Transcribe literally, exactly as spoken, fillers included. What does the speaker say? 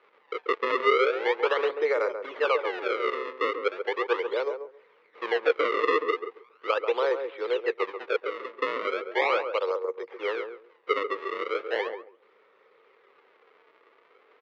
solamente garantiza la seguridad del territorio colombiano, sino que la toma de decisiones de política para la protección